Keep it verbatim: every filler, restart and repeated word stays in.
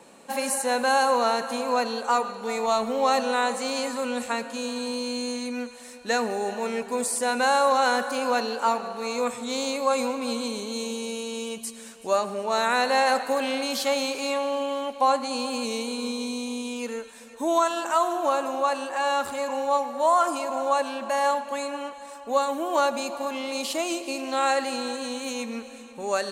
في السماوات والأرض وهو العزيز الحكيم له ملك السماوات والأرض يحيي ويميت وهو على كل شيء قدير هو الأول والآخر والظاهر والباطن وهو بكل شيء عليم هو